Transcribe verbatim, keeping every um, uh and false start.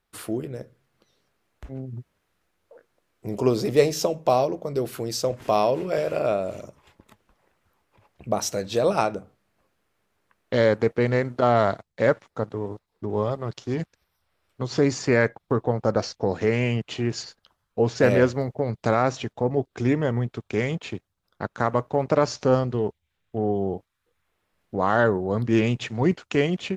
fui, né? Uhum. Inclusive aí em São Paulo, quando eu fui em São Paulo, era bastante gelada. É, dependendo da época do, do ano aqui, não sei se é por conta das correntes ou se é mesmo um contraste, como o clima é muito quente, acaba contrastando o, o ar, o ambiente muito quente